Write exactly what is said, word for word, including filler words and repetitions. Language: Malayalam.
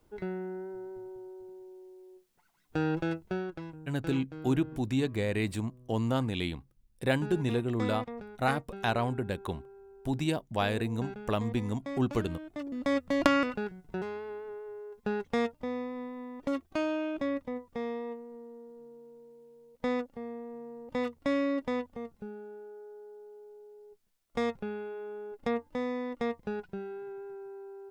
ത്തിൽ ഒരു പുതിയ ഗാരേജും ഒന്നാം നിലയും രണ്ട് നിലകളുള്ള റാപ്പ് എറൗണ്ട് ഡെക്കും പുതിയ വയറിംഗും പ്ലംബിംഗും ഉൾപ്പെടുന്നു.